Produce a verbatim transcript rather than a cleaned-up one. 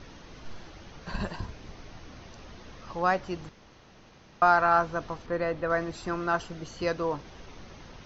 Хватит два раза повторять, давай начнем нашу беседу.